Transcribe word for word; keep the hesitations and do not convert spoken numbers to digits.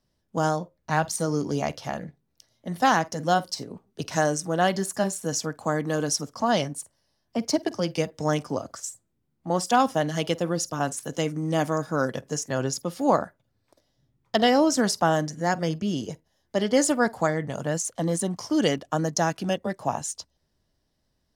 Well, absolutely I can. In fact, I'd love to, because when I discuss this required notice with clients, I typically get blank looks. Most often, I get the response that they've never heard of this notice before. And I always respond, that may be, but it is a required notice and is included on the document request.